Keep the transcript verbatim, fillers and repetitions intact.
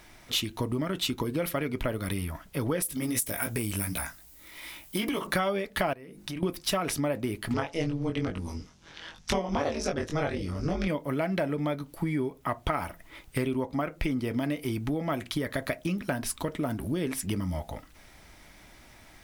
chiko dwe mar ochiko higa aluf ariyo gi piero ariyo e Westminster Abbey, London. Ibiro kawe kare gi Ruoth Charles mar adek ma en wuode maduong'. Tho mar Elizabeth mar ariyo nomiyo oland ndalo mag kuyo apar e riwruok mar pinje mane ei bwo Malkia kaka England, Scotland, Wales gi mamoko.